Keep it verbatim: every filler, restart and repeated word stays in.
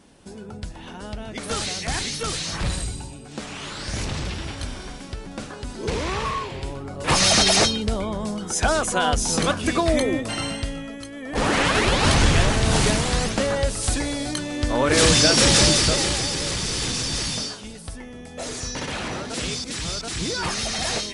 さあさあしまってこう。俺を出せ。